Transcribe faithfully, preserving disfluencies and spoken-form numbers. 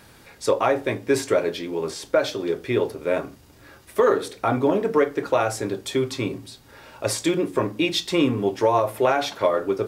So I think this strategy will especially appeal to them. First, I'm going to break the class into two teams. A student from each team will draw a flashcard with a